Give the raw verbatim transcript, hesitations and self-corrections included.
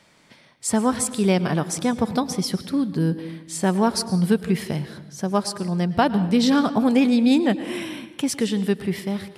Savoir ce qu'il aime. Alors, ce qui est important, c'est surtout de savoir ce qu'on ne veut plus faire, savoir ce que l'on n'aime pas. Donc déjà, on élimine. Qu'est-ce que je ne veux plus faire ?